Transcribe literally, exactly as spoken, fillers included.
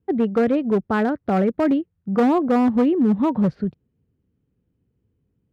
ଦିଗରେ ଗୋପାଳ ତଳେ ପଡ଼ି ଗଁ ଗଁ ହୋଇ ମୁହଁ ଘଷୁଛି।